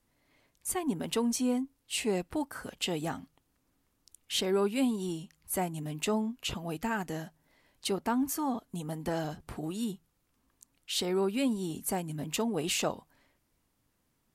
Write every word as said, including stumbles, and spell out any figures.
在你们中间却不可这样。谁若愿意在你们中成为大的，就当作你们的仆役；谁若愿意在你们中为首，